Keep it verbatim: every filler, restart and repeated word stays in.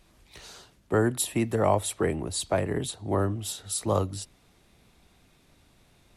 Birds feed their offspring with spiders, worms, slugs.